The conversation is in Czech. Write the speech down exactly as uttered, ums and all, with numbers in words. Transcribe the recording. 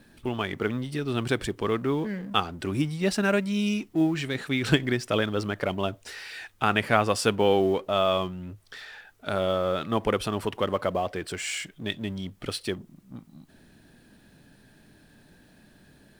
spolu mají první dítě, to zemře při porodu hmm. a druhý dítě se narodí už ve chvíli, kdy Stalin vezme Kremle a nechá za sebou um, uh, no, podepsanou fotku a dva kabáty, což n- není prostě